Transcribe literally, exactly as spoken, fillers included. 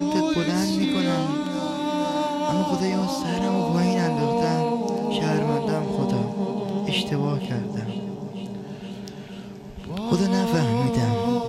بلند میکنم، اما خدایا سرمو پایین انداختم. شرمندم خدا، اشتباه کردم خدا، نفهمیدم.